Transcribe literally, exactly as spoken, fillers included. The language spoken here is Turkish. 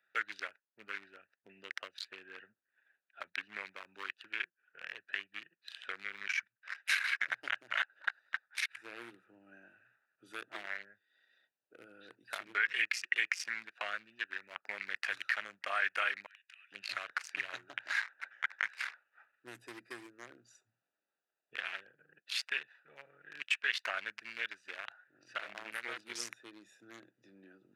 Bu da güzel, bu da güzel. Bunu da tavsiye ederim. Ya bilmiyorum, ben bu ekibi epey bir sömürmüşüm. Güzel grup ama ya. Özellikle Aynen. e, Yani böyle eks, eksimdi falan deyince benim aklıma Metallica'nın Die Die My Darling şarkısı geldi. Metallica dinler misin? Yani işte üç beş tane dinleriz ya. Sen dinlemez misin? serisini dinliyordum.